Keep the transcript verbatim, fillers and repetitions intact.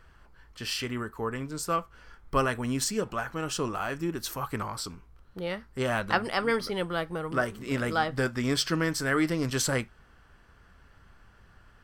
just shitty recordings and stuff. But like when you see a black metal show live, dude, it's fucking awesome. Yeah. Yeah. The, I've I've never seen a black metal like like live. the the instruments and everything, and just like